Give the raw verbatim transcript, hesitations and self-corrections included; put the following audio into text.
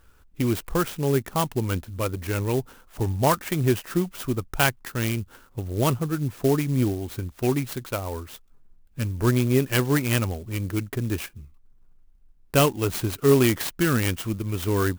He was personally complimented by the general for marching his troops with a pack train of one hundred forty mules in forty-six hours, and bringing in every animal in good condition. Doubtless his early experience with the Missouri